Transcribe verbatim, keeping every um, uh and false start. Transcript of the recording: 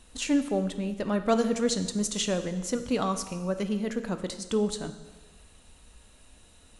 Mister informed me that my brother had written to Mister Sherwin simply asking whether he had recovered his daughter.